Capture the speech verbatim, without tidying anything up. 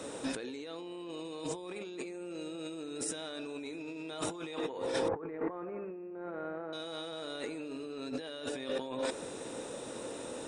فلينظر الإنسان مما خلق خلق من ماء دافق